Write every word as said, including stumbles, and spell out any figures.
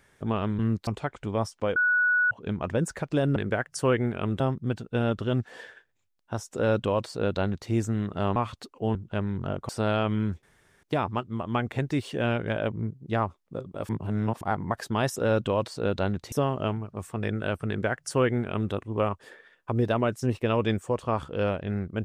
immer im Kontakt. Du warst bei auch im Adventskalender, in Werkzeugen ähm, da mit äh, drin, hast äh, dort äh, deine Thesen äh, gemacht und ähm, ähm, ja, man, man, man kennt dich, äh, äh, ja, äh, noch äh, Max Mais äh, dort äh, deine These äh, von den äh, von den Werkzeugen. Äh, darüber haben wir damals nämlich genau den Vortrag äh, in